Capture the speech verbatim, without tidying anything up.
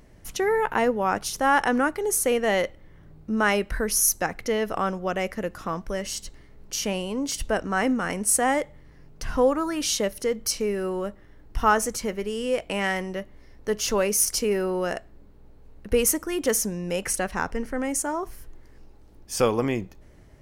After I watched that, I'm not going to say that my perspective on what I could accomplish changed, but my mindset totally shifted to positivity and the choice to basically just make stuff happen for myself. So let me